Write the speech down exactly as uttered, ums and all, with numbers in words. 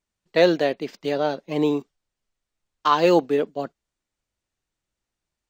tell that if there are any I O bot